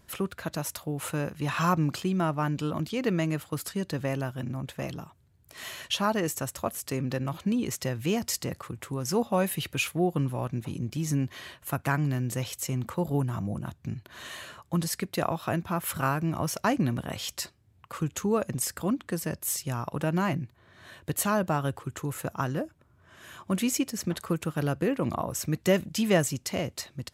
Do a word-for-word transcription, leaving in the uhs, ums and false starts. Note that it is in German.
Flutkatastrophe, wir haben Klimawandel und jede Menge frustrierte Wählerinnen und Wähler. Schade ist das trotzdem, denn noch nie ist der Wert der Kultur so häufig beschworen worden wie in diesen vergangenen sechzehn Corona-Monaten. Und es gibt ja auch ein paar Fragen aus eigenem Recht. Kultur ins Grundgesetz, ja oder nein? Bezahlbare Kultur für alle? Und wie sieht es mit kultureller Bildung aus, mit der Diversität, mit